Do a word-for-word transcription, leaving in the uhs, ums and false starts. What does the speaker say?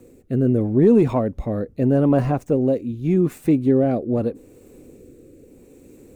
and then the really hard part, and then I'm going to have to let you figure out what it